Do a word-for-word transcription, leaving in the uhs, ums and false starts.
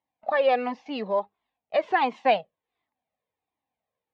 kwaye no sii hɔ esan sɛ